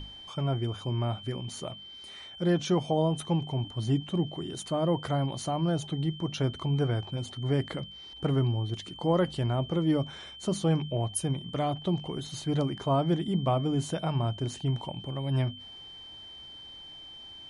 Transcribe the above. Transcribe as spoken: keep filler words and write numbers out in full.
Johanna Wilhelma Wilmsa. Reč je o holandskom kompozitoru koji je stvarao krajem osamnaestog i početkom devetnaestog veka. Prve muzički korak je napravio sa svojim ocem i bratom koji su svirali klavir i bavili se amaterskim komponovanjem.